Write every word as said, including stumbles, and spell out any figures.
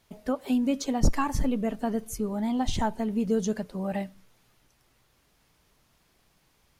L'effetto è invece la scarsa libertà d'azione lasciata al videogiocatore.